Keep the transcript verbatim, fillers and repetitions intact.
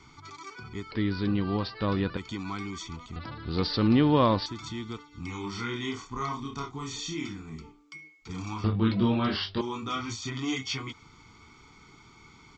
Это из-за него стал я таким малюсеньким. Засомневался, тигр. Неужели и вправду такой сильный? Ты, может быть, думаешь, что он даже сильнее, чем...